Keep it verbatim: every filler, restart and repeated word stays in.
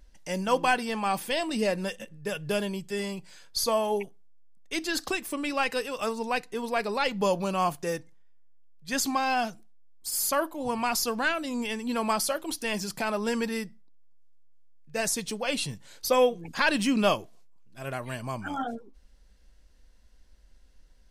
and nobody in my family had n- done anything. So it just clicked for me like a, it was like it was like a light bulb went off that just my circle and my surrounding and, you know, my circumstances kind of limited that situation. So how did you know? Now that I ran my mouth. Um,